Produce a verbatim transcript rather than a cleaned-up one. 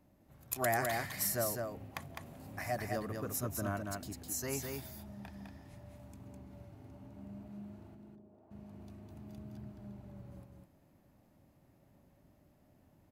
rack, rack so, so I had to I be able to, to, put, something put something on it to keep, keep it safe. safe.